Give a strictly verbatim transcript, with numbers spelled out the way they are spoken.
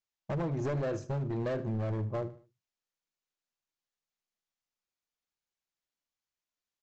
Ama güzel eskiden dinlerdim yani bak.